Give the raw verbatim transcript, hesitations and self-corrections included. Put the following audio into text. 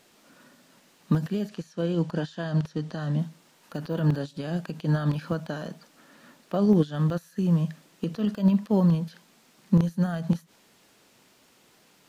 Мы клетки свои украшаем цветами, которым дождя, как и нам, не хватает. По лужам босыми, и только не помнить, не знать, не